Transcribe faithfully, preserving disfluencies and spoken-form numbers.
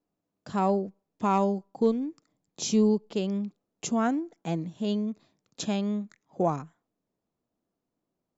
Kuo Pao Kun Chew Kheng Chuan and Heng Cheng Hwa